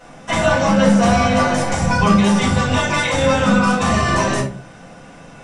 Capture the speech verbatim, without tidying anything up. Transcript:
Porque si